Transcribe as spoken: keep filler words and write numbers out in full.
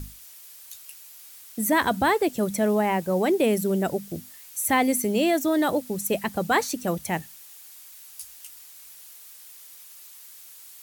Za a ba da kyautar waya ga wanda ya zo na uku. Salisu ne ya zo na uku sai aka ba shi kyautar.